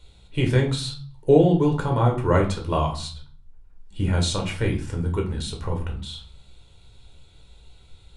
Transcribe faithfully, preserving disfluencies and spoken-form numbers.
He thinks all will come out right at last. He has such faith in the goodness of Providence.